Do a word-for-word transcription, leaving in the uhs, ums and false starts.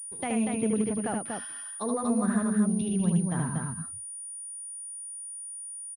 Dan kita boleh cakap Allah memahami diri wanita.